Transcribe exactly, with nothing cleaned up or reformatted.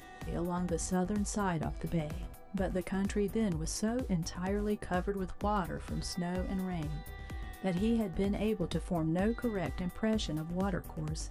along the southern side of the bay, but the country then was so entirely covered with water from snow and rain that he had been able to form no correct impression of watercourse